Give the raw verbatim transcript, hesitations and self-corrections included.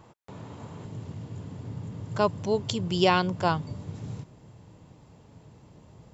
капуки бьянка